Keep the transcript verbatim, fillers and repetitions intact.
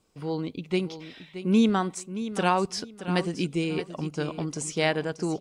Ik denk, niemand trouwt met het idee om te, om te scheiden. Dat doet